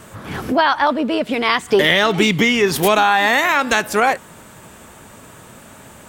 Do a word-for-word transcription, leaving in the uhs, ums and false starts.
Well, L B B if you're nasty. L B B is what I am, that's right.